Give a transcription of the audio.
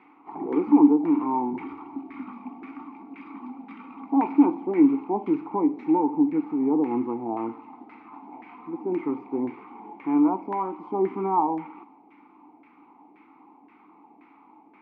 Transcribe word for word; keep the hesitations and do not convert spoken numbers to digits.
Yeah, this one doesn't, um... oh, it's kind of strange. It flushes quite slow compared to the other ones I have. It's interesting. And that's all I have to show you for now.